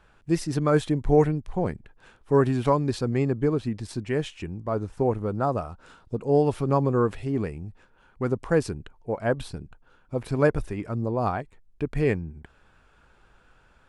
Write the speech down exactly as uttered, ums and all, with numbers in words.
This is a most important point, for it is on this amenability to suggestion by the thought of another that all the phenomena of healing, whether present or absent, of telepathy and the like, depend.